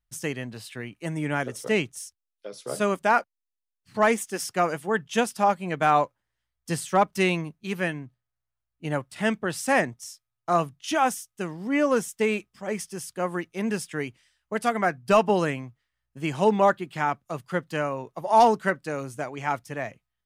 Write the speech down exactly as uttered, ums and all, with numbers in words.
estate industry in the United That's States. Right. That's right. So if that price discover, if we're just talking about disrupting even, you know, ten percent of just the real estate price discovery industry, we're talking about doubling the whole market cap of crypto, of all cryptos that we have today.